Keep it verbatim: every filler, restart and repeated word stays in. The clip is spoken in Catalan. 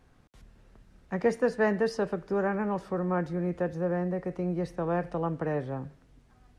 Aquestes vendes s'efectuaran en els formats i unitats de venda que tingui establert l'empresa.